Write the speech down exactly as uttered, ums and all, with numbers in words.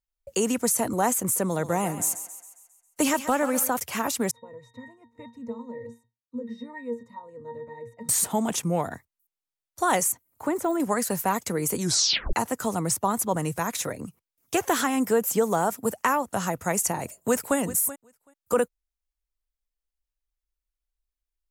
eighty percent less than similar brands. They have buttery soft cashmere sweaters starting at fifty dollars, luxurious Italian leather bags, and so much more. Plus, Quince only works with factories that use ethical and responsible manufacturing. Get the high-end goods you'll love without the high price tag with Quince. Go to